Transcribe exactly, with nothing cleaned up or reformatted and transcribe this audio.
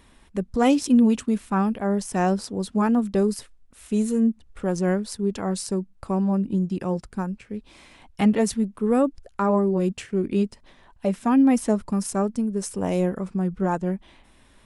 The place in which we found ourselves was one of those pheasant preserves which are so common in the old country, and as we groped our way through it, I found myself consulting the slayer of my brother,